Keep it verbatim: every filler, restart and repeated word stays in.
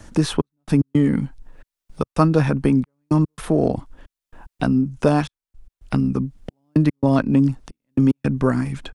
This was nothing new. The thunder had been going on before, and that and the blinding lightning the enemy had braved.